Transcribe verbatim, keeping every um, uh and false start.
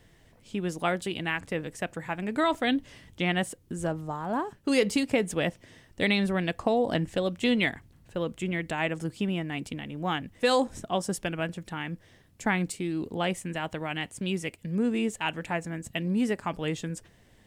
He was largely inactive except for having a girlfriend, Janice Zavala, who he had two kids with. Their names were Nicole and Philip Junior Philip Junior died of leukemia in nineteen ninety-one. Phil also spent a bunch of time trying to license out the Ronettes' music in movies, advertisements, and music compilations.